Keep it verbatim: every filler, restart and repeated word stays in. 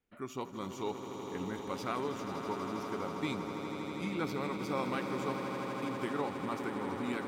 Microsoft lanzó el mes pasado su motor de búsqueda Bing y la semana pasada Microsoft integró más tecnología